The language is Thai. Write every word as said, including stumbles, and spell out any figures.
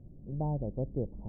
ได้แต่ก็เจ็บครับ